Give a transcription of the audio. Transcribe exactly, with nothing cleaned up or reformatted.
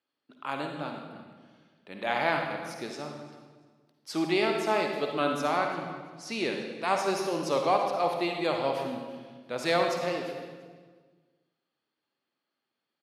in allen Landen. Denn der Herr hat's gesagt. Zu der Zeit wird man sagen, siehe, das ist unser Gott, auf den wir hoffen, dass er uns helfe.